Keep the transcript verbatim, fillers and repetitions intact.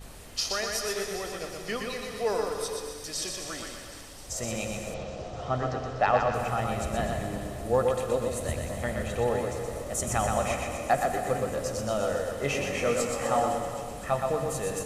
translated more than a million words, disagree. Seeing hundreds of thousands of Chinese men who worked to build these things and hearing their stories and seeing how much effort they put into this is another issue. It shows how, how important this is